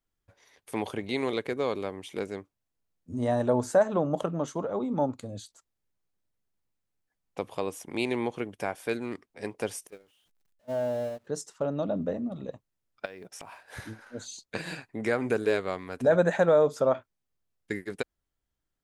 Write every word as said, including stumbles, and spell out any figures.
في مخرجين ولا كده ولا مش لازم؟ يعني لو سهل ومخرج مشهور قوي ممكن قشطة. طب خلاص، مين المخرج بتاع فيلم انترستيلر؟ آه كريستوفر نولان باين ولا ايه؟ ايوه صح. مش. جامدة اللعبة عامة. اللعبة دي حلوة قوي بصراحة. انت جبتها